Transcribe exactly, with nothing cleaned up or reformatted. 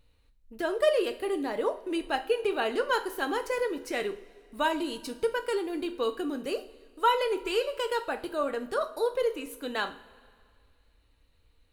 దొంగలు ఎక్కడున్నారో మీ పక్కింటి వాళ్ళు మాకు సమాచారం ఇచ్చారు. వాళ్ళు ఈ చుట్టుపక్కల నుండి పోకముందే వాళ్ళని తేలికగా పట్టుకోవడంతో ఊపిరి తీస్కున్నాం.